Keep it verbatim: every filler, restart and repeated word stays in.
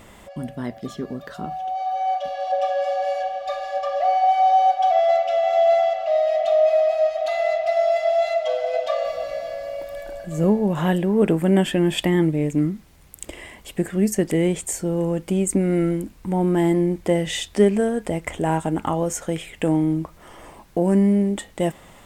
und weibliche Urkraft. So, hallo, du wunderschönes Sternwesen. Ich begrüße dich zu diesem Moment der Stille, der klaren Ausrichtung und der